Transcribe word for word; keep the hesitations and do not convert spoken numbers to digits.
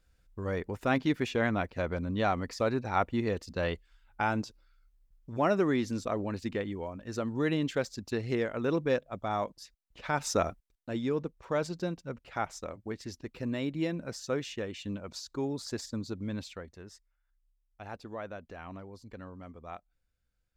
Right. Well, thank you for sharing that, Kevin. And yeah, I'm excited to have you here today. And one of the reasons I wanted to get you on is I'm really interested to hear a little bit about CASA. Now, you're the president of CASA, which is the Canadian Association of School Systems Administrators. I had to write that down. I wasn't going to remember that.